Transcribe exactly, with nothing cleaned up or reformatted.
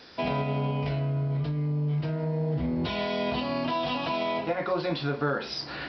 Then it goes into the verse.